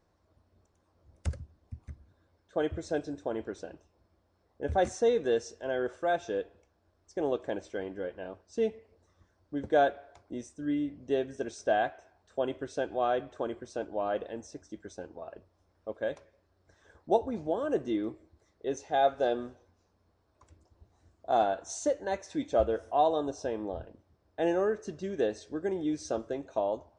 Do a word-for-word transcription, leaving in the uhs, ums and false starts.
twenty percent and twenty percent. And if I save this and I refresh it, it's going to look kind of strange right now. See? We've got these three divs that are stacked, twenty percent wide, twenty percent wide, and sixty percent wide. Okay? What we want to do is have them uh, sit next to each other all on the same line. And in order to do this, we're going to use something called